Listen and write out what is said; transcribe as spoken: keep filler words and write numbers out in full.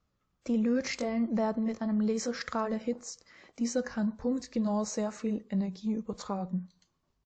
Die Lötstellen werden mit einem Laserstrahl erhitzt, dieser kann punktgenau sehr viel Energie übertragen.